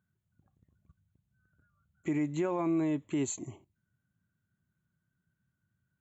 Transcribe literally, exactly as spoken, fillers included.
переделанные песни